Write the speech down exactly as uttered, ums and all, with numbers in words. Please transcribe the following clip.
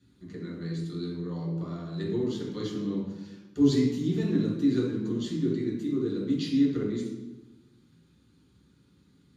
anche nel resto d'Europa. Le borse poi sono positive nell'attesa del Consiglio direttivo della B C E previsto